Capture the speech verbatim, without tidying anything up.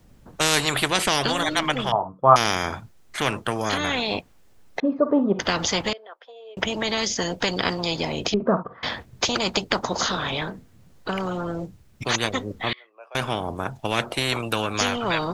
เออยิมคิดว่าซองพวกนั้นน่ะมันหอมกว่าส่วนตัวใช่นะพี่ก็ไปหยิบตามเซเว่นอ่ะพี่พี่ไม่ได้ซื้อเป็นอันใหญ่ๆที่แบบที่ในติ๊กต็อกเขาขายอ่ะเออส่วนใหญ่ผมว่ามันไม่ค่อยหอมอะเพราะว่าที่มันโดนมาก็แบบจริงเหรอ